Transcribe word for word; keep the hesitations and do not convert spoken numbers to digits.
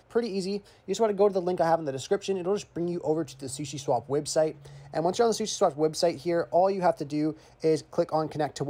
Pretty easy. You just want to go to the link I have in the description. It'll just bring you over to the SushiSwap website. And once you're on the SushiSwap website here, all you have to do is click on connect to